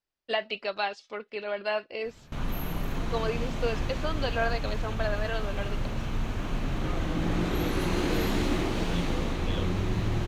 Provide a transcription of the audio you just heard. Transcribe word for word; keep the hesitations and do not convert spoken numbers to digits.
platicabas, porque la verdad es, como dices tú, es, es un dolor de cabeza, un verdadero dolor de cabeza.